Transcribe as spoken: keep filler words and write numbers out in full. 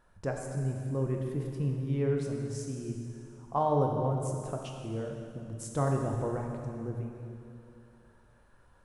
Destiny floated fifteen years on the sea. All at once it touched the earth, and it started up erect and living.